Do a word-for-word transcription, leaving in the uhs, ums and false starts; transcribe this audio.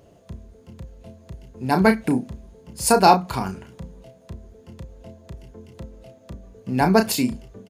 Number two. Sadab Khan. Number three.